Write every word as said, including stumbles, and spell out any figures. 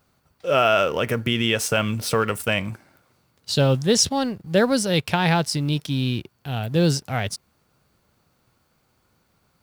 uh, like a B D S M sort of thing. So this one, there was a Kaihatsu Nikki. Uh, there was all right.